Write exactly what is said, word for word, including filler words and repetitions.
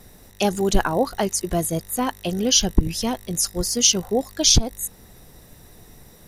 Er wurde auch als Übersetzer englischer Bücher ins Russische hoch geschätzt.